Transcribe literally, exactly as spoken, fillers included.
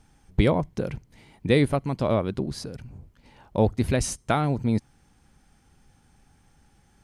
opiater. Det är ju för att man tar överdoser. Och de flesta, åtminstone